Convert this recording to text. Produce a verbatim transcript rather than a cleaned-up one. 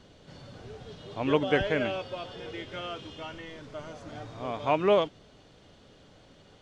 हम लोग देखे नहीं। आपने देखा दुकानें तहस नहस? हाँ हम लोग